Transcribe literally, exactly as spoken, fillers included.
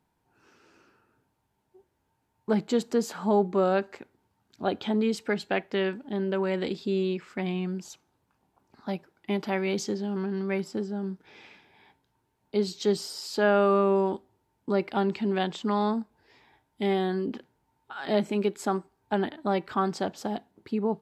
like just this whole book, like Kendi's perspective and the way that he frames like anti-racism and racism is just so like unconventional, and I think it's some like concepts that people